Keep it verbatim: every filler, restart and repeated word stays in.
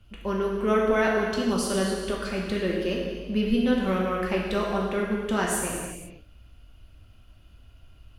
অনুগ্ৰৰ পৰা অতি মছলাযুক্ত খাদ্যলৈকে বিভিন্ন ধৰণৰ খাদ্য অন্তৰ্ভুক্ত আছে।